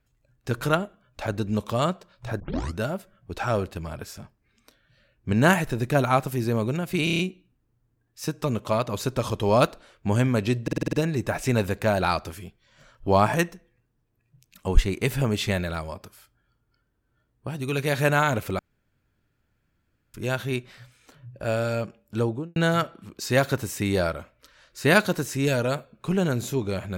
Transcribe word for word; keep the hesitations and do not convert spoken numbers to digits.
تقرأ، تحدد نقاط، تحدد أهداف وتحاول تمارسها. من ناحية الذكاء العاطفي زي ما قلنا في ستة نقاط أو ستة خطوات مهمة جدا لتحسين الذكاء العاطفي. واحد، أول شيء افهم إيش يعني العواطف. واحد يقول لك يا أخي أنا أعرف العواطف. يا أخي آه لو قلنا سياقة السيارة، سياقة السيارة كلنا نسوقها إحنا